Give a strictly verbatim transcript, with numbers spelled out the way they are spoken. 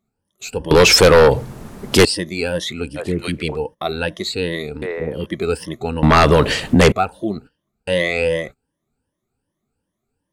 στο ποδόσφαιρο και σε διασυλλογικό επίπεδο, αλλά και σε επίπεδο εθνικών ομάδων, να υπάρχουν ε,